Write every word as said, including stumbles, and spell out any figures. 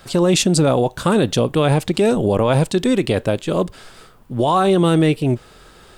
calculations about what kind of job do I have to get? What do I have to do to get that job? Why am I making